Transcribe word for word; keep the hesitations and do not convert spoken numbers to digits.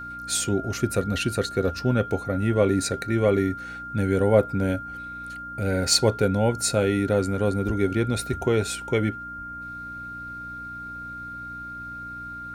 su u švicar, na švicarske račune pohranjivali i sakrivali nevjerovatne e, svote novca i razne razne druge vrijednosti koje, koje bi